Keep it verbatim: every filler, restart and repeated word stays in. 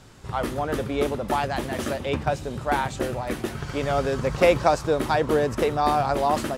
I wanted to be able to buy that next A Custom crash, or like, you know, the, the K Custom hybrids came out. I lost my